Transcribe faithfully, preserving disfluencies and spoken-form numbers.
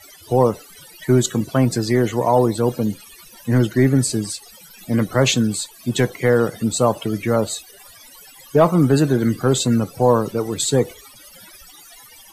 poor, to whose complaints his ears were always open, and whose grievances and impressions he took care himself to redress. He often visited in person the poor that were sick,